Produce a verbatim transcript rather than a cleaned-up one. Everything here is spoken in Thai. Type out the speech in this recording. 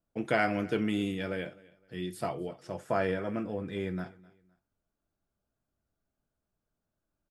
ตรงกลางมันจะมีอะไรอะไอเสาอะเสาไฟอะแล้วมันโอนเอ็นอะ